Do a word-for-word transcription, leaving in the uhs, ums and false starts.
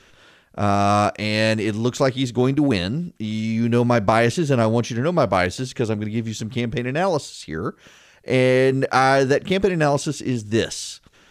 Uh, and it looks like he's going to win. You know my biases, and I want you to know my biases because I'm going to give you some campaign analysis here. And uh, that campaign analysis is this.